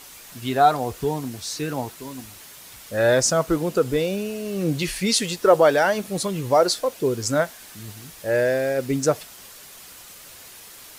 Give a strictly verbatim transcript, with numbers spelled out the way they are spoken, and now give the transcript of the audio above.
viraram autônomos, serão autônomos? Essa é uma pergunta bem difícil de trabalhar em função de vários fatores, né? Uhum. É bem desafiador.